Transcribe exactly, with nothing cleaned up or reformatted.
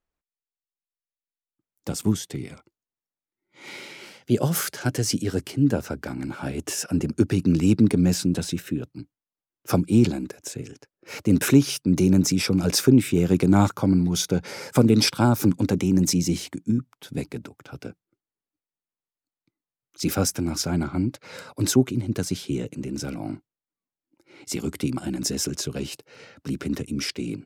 Das wusste er. Wie oft hatte sie ihre Kindervergangenheit an dem üppigen Leben gemessen, das sie führten. Vom Elend erzählt, den Pflichten, denen sie schon als Fünfjährige nachkommen musste, von den Strafen, unter denen sie sich geübt weggeduckt hatte. Sie fasste nach seiner Hand und zog ihn hinter sich her in den Salon. Sie rückte ihm einen Sessel zurecht, blieb hinter ihm stehen.